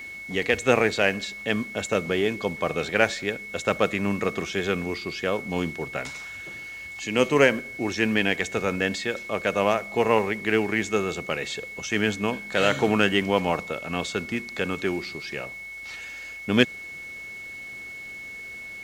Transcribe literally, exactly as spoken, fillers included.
I aquests darrers anys hem estat veient com, per desgràcia, està patint un retrocés en l'ús social molt important. Si no aturem urgentment aquesta tendència, el català corre el greu risc de desaparèixer, o si més no, quedar com una llengua morta, en el sentit que no té ús social. Només